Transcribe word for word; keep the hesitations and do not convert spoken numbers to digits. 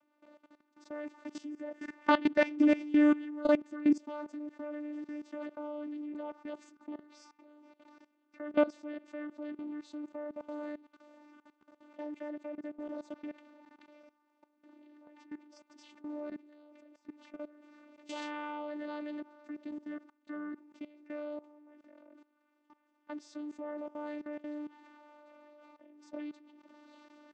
Sorry for cheating. Happy birthday to you. You were like three spots in front of me to reach my goal and you knocked me off the course. Your best play and fair play, but you're so far behind. I'm trying to find a good one also here. You're just destroyed now thanks to each other. Wow, and then I'm in the freaking dirt, dirt, can't go. Oh my god. I'm so far behind right now. I'm so